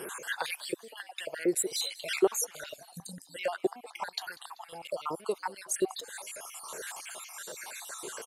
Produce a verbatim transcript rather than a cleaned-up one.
Regionen der Welt sich geschlossen haben und mehr unbekannte Regionen angefangen sind.